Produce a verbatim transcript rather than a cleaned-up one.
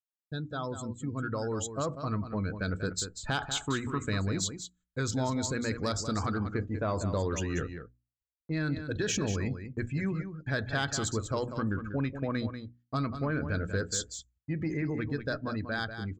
ten thousand two hundred dollars of unemployment benefits tax-free for families as long as they make less than one hundred fifty thousand dollars a year. And additionally, if you had taxes withheld from your twenty twenty unemployment benefits, you'd be able to get that money back when you